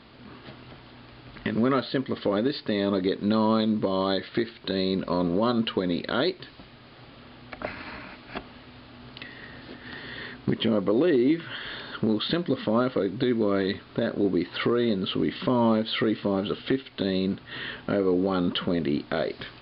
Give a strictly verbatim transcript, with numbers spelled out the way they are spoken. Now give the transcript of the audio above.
And when I simplify this down, I get nine by fifteen on one twenty-eight, which I believe will simplify. If I do by that, will be three, and this will be five. Three fives are fifteen over one twenty-eight.